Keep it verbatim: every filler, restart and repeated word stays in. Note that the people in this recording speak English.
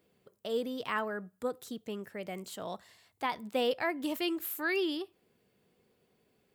eighty hour bookkeeping credential that they are giving free